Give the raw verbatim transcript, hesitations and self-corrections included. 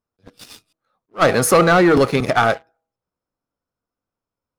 Right, and so now you're looking at